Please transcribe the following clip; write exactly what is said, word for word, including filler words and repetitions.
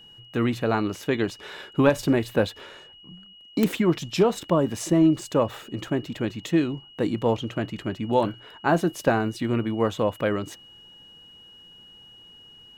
the retail analyst figures, who estimate that if you were to just buy the same stuff in twenty twenty-two that you bought in twenty twenty-one, as it stands, you're going to be worse off by around